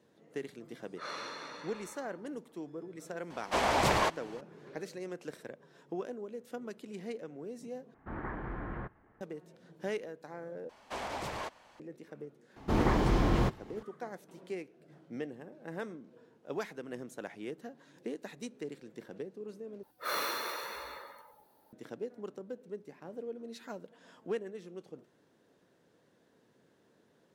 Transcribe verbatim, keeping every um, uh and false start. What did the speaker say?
تاريخ الانتخابات، واللي صار من أكتوبر واللي صار من بعد توا حتى الأيامات الأخرى هو أن ولات فما كل هيئة موازية هيئة تاع الانتخابات الانتخابات وقع افتكاك منها. أهم واحدة من أهم صلاحياتها هي تحديد تاريخ الانتخابات ورزنامة الانتخابات مرتبط بنتي حاضر ولا مانيش حاضر، وأنا نجم ندخل